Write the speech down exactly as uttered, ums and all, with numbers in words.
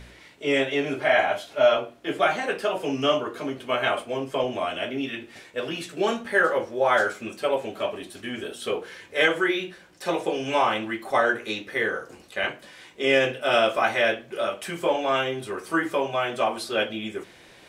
in, in the past, uh, if I had a telephone number coming to my house, one phone line, I needed at least one pair of wires from the telephone companies to do this. So every telephone line required a pair, okay? And uh, if I had uh, two phone lines or three phone lines, obviously I'd need either.